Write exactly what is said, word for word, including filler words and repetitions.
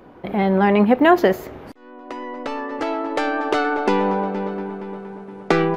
and learning hypnosis.